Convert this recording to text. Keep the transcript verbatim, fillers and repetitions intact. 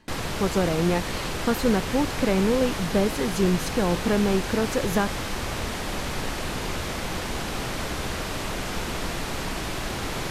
Upozorenja pa su na put krenuli bez zimske opreme i kroz zatvorene